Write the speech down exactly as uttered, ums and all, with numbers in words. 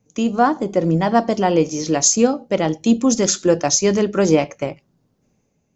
normativa determinada per la legislació per al tipus d'explotació del projecte.